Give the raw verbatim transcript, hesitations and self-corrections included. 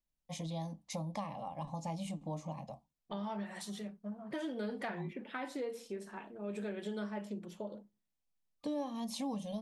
时间整改了，然后再继续播出来的。哦，原来是这样。啊但是能敢于去拍这些题材，然后就感觉真的还挺不错的。对啊，其实我觉得